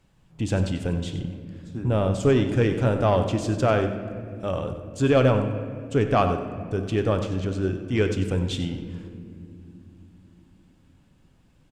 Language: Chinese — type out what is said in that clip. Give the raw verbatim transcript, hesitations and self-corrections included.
第三级分析。那所以可以看得到，其实在呃资料量最大的的阶段，其实就是第二级分析。